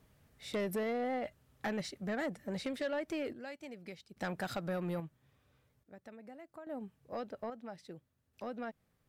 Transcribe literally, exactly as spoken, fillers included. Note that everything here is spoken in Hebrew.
שזה, אנש, באמת, אנשים שלא הייתי, לא הייתי נפגשת איתם ככה ביום יום. ואתה מגלה כל יום עוד, עוד משהו, עוד משהו.